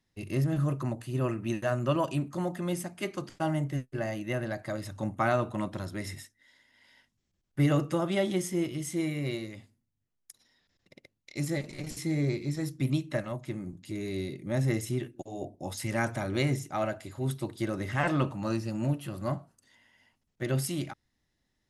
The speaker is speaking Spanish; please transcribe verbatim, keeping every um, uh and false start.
e- Es mejor como que ir olvidándolo y como que me saqué totalmente la idea de la cabeza comparado con otras veces. Pero todavía hay ese, ese, ese, ese, esa espinita, ¿no? Que, m- que me hace decir, o, o será tal vez, ahora que justo quiero dejarlo, como dicen muchos, ¿no? Pero sí.